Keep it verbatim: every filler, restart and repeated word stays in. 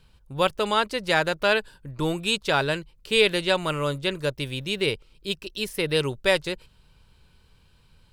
वर्तमान च जैदातर डोंगी चालन खेढ जां मनोरंजन गतिविधि दे इक हिस्से दे रूपै च